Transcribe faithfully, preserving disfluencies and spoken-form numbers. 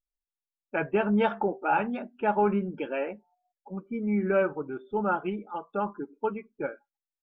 Sa dernière compagne, Caroline Gray, continue l'œuvre de son mari en tant que producteur.